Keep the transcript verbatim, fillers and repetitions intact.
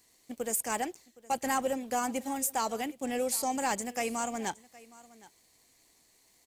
പുരസ്കാരം പത്തനാപുരം ഗാന്ധിഭവൻ സ്ഥാപകൻ പുനലൂർ സോമരാജന് കൈമാറുമെന്ന്